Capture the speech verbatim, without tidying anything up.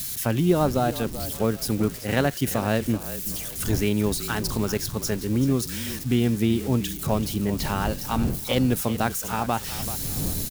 Verliererseite, heute zum Glück relativ verhalten. Fresenius eins Komma sechs Prozent im Minus, B M W und Continental am Ende vom DAX, aber